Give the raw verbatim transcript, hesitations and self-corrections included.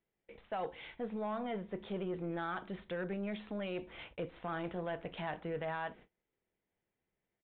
So as long as the kitty is not disturbing your sleep, it's fine to let the cat do that.